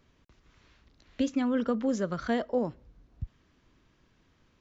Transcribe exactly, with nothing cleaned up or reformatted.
песня ольга бузова x o